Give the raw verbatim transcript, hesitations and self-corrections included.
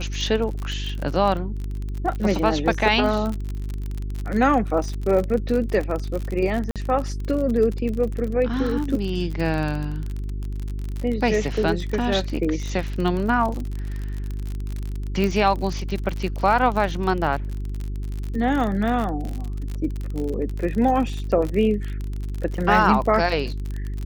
os peixarucos, adoro. Não, mas fazes para cães? Só... Não, faço para, para tudo, eu faço para crianças, faço tudo, eu tipo aproveito ah, tudo. Amiga, Bem, isso é fantástico, isso é fenomenal. Tens aí algum sítio particular ou vais-me mandar? Não, não, tipo, eu depois mostro ao vivo, para ter mais ah, impacto. Ok.